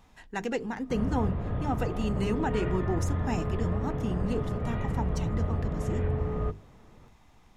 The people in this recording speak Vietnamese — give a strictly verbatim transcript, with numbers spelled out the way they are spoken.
là cái bệnh mãn tính rồi. Nhưng mà vậy thì nếu mà để bồi bổ sức khỏe cái đường hô hấp thì liệu chúng ta có phòng tránh được không thưa bác sĩ?